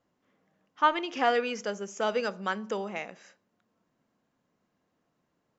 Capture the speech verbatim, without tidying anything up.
how many calories does a serving of mantou have